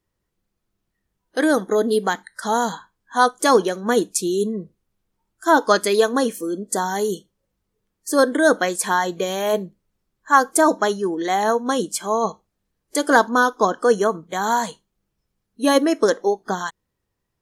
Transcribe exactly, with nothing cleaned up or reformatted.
เรื่องปรนนิบัติข้าหากเจ้ายังไม่ชินข้าก็จะยังไม่ฝืนใจส่วนเรื่องไปชายแดนหากเจ้าไปอยู่แล้วไม่ชอบจะกลับมาก่อนก็ย่อมได้ยายไม่เปิดโอกาส